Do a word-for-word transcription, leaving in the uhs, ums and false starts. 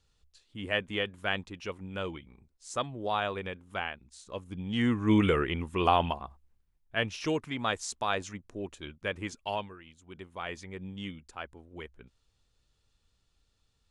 he had the advantage of knowing, some while in advance, of the new ruler in Vlama, and shortly my spies reported that his armories were devising a new type of weapon.